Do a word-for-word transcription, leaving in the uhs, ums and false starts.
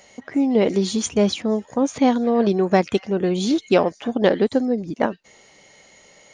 Aucune législation concernant les nouvelles technologies qui entourent l'automobile.